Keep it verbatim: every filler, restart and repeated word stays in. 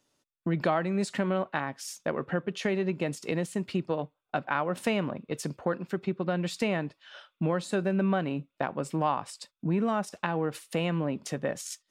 Regarding these criminal acts that were perpetrated against innocent people of our family, it's important for people to understand, more so than the money that was lost. We lost our family to this.